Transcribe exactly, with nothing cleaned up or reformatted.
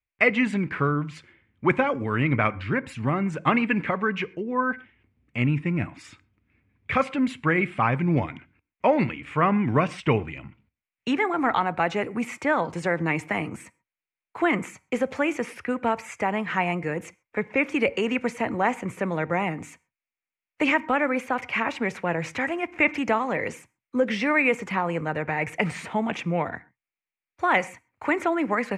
edges and curves, without worrying about drips, runs, uneven coverage, or anything else. Custom Spray five in one, only from Rust-Oleum. Even when we're on a budget, we still deserve nice things. Quince is a place to scoop up stunning high-end goods for fifty to eighty percent less than similar brands. They have buttery soft cashmere sweaters starting at fifty dollars, luxurious Italian leather bags, and so much more. Plus, Quince only works with